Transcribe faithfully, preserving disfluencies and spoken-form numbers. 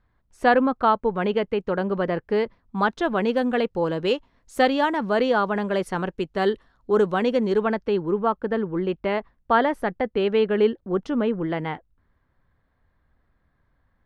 சருமக்காப்பு வணிகத்தைத் தொடங்குவதற்கு மற்ற வணிகங்களைப் போலவே சரியான வரி ஆவணங்களை சமர்ப்பித்தல், ஒரு வணிக நிறுவனத்தை உருவாக்குதல் உள்ளிட்ட பல சட்டத் தேவைகளில் ஒற்றுமை உள்ளன.